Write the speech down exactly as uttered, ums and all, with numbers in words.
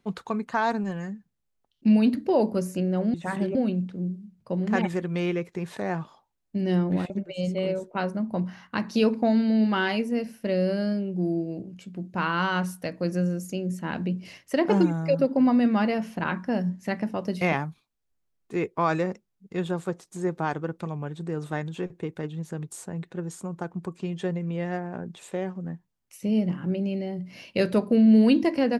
Tu come carne, né? Muito pouco, assim, não carne Desvia. muito, como Carne médio. vermelha que tem ferro. Não, a Prefiro essas vermelha eu coisas. quase não como. Aqui eu como mais é frango, tipo pasta, coisas assim, sabe? Será que é também porque eu tô Aham. com uma memória fraca? Será que é falta de fé? É. E, olha, eu já vou te dizer, Bárbara, pelo amor de Deus, vai no G P, pede um exame de sangue pra ver se não tá com um pouquinho de anemia de ferro, né? Será, menina? Eu tô com muita queda